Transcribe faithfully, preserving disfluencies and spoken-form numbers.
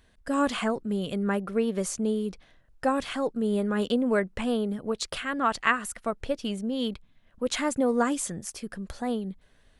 God help me in my grievous need. God help me in my inward pain, which cannot ask for pity's meed, which has no license to complain.